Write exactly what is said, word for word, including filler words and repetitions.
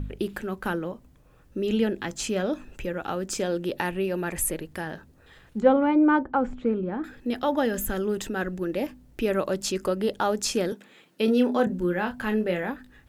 ik nokalo milion achiel piero auchiel gi ariyo mar sirikal. Jolweny mag Australia ne ogoyo salut mar bunde piero ochiko gi auchiel e nyim od bura Canberra